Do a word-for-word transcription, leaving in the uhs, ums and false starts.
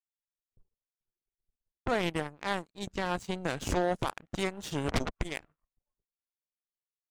对两岸一家亲的说法坚持不变